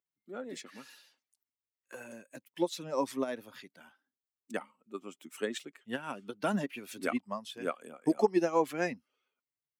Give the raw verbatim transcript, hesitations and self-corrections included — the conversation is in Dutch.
Ja, nee, zeg maar. Uh, het plotseling overlijden van Gita. Ja, dat was natuurlijk vreselijk. Ja, dan heb je verdriet, ja. man. Zeg. Ja, ja, ja. Hoe kom je daar overheen?